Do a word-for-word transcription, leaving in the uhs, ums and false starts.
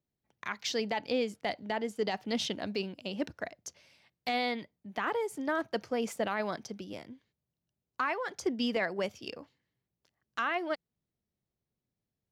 actually that is that that is the definition of being a hypocrite. And that is not the place that I want to be in. I want to be there with you. I want